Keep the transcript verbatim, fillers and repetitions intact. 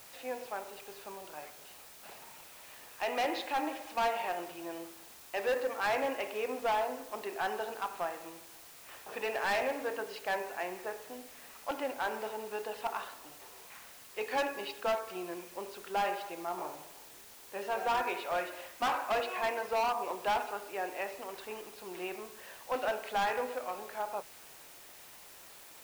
vierundzwanzig bis fünfunddreißig. Ein Mensch kann nicht zwei Herren dienen. Er wird dem einen ergeben sein und den anderen abweisen. Für den einen wird er sich ganz einsetzen und den anderen wird er verachten. Ihr könnt nicht Gott dienen und zugleich dem Mammon. Deshalb sage ich euch, macht euch keine Sorgen um das, was ihr an Essen und Trinken zum Leben und an Kleidung für euren Körper